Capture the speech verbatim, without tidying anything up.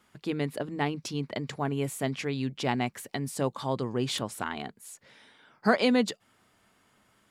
documents of nineteenth and twentieth century eugenics and so-called racial science. Her image